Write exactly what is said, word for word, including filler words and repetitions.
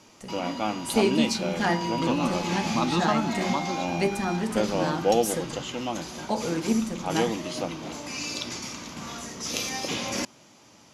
약간 sevdiği için kalbinde tadına şahitti ve Tanrı tadına tutsadı. O öyle bir tadı verdi.